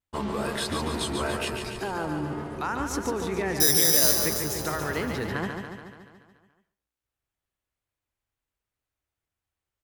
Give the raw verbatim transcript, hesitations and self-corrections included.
Wax, no one's ratchet. Um, I don't suppose you guys are here to fix the starboard engine, huh?